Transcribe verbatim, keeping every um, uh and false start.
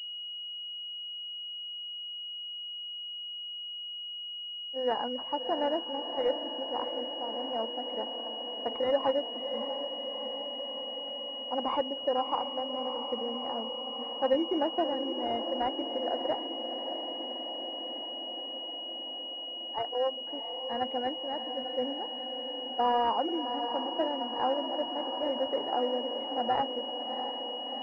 لا، مش حاسة ان انا سمعت حاجات كتير لأحمد السعداني او فاكرة فاكرة له حاجات كتير. انا بحب الصراحة افلام ماجد الكدواني اوي. طب انتي مثلا سمعتي الفيل الازرق؟ أ- هو مخيف. انا كمان سمعته في السينما. فعمري ما هنسى مثلا اول مرة سمعت فيها الجزء الاول، احنا بقى في